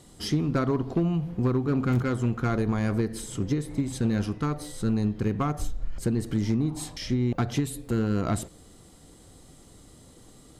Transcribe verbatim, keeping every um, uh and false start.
Dar oricum vă rugăm ca în cazul în care mai aveți sugestii să ne ajutați, să ne întrebați, să ne sprijiniți și acest aspect